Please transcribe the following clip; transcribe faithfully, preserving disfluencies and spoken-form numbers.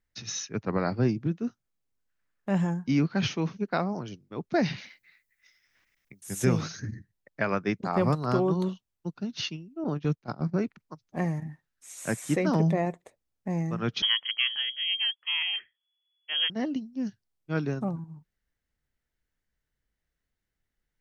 eu trabalhava híbrido Aham. e o cachorro ficava onde? No meu pé, entendeu? Sim. Ela O deitava tempo lá todo. no, no cantinho onde eu tava e pronto. É. Aqui Sempre não. perto. Quando É. eu tinha janelinha me olhando. Oh.